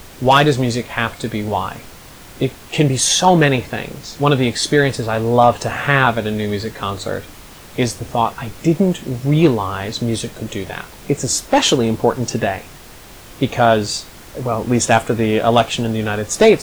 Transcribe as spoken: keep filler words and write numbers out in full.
Why does music have to be why? It can be so many things. One of the experiences I love to have at a new music concert is the thought, I didn't realize music could do that. It's especially important today because, well, at least after the election in the United States,